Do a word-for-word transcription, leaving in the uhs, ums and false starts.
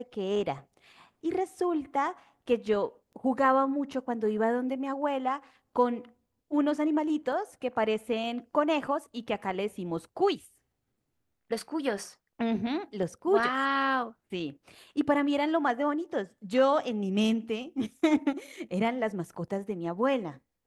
qué era. Y resulta que yo jugaba mucho cuando iba donde mi abuela con unos animalitos que parecen conejos y que acá le decimos cuis. Los cuyos. Ujú, los cuyos. Wow. Sí. Y para mí eran lo más de bonitos. Yo en mi mente eran las mascotas de mi abuela.